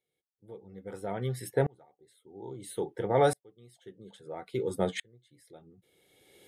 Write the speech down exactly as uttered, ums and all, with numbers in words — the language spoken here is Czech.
V univerzálním systému zápisu jsou trvalé spodní střední řezáky označeny číslem.